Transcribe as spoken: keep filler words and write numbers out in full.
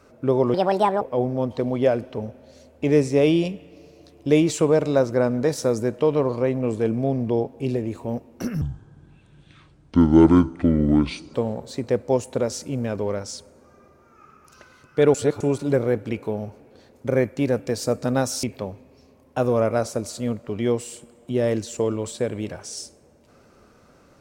Luego lo llevó el diablo a un monte muy alto, y desde ahí le hizo ver las grandezas de todos los reinos del mundo, y le dijo: te daré todo esto si te postras y me adoras. Pero Jesús le replicó: retírate, Satanás, adorarás al Señor tu Dios, y a Él solo servirás.